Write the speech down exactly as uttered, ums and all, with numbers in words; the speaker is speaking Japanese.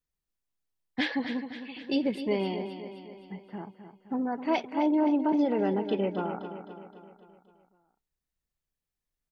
いいですね。なんか、そんな大大量にバジルがなければ